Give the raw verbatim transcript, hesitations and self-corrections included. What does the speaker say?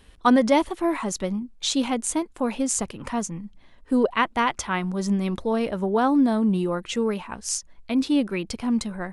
On the death of her husband, she had sent for his second cousin, who at that time was in the employ of a well-known New York jewelry house, and he agreed to come to her.